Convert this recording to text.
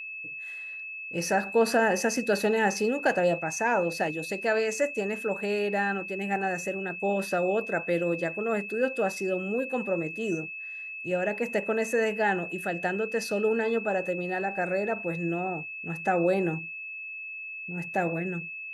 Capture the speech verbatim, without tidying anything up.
Esas cosas, esas situaciones así nunca te había pasado. O sea, yo sé que a veces tienes flojera, no tienes ganas de hacer una cosa u otra, pero ya con los estudios tú has sido muy comprometido. Y ahora que estés con ese desgano y faltándote solo un año para terminar la carrera, pues no, no está bueno, no está bueno.